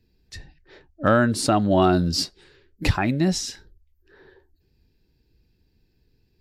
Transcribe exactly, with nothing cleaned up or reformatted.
earn someone's kindness,